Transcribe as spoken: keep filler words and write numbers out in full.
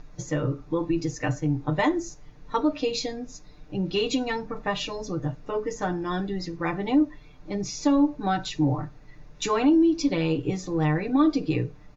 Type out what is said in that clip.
episode, we'll be discussing events, publications, engaging young professionals with a focus on non-dues revenue, and so much more. Joining me today is Larry Montague,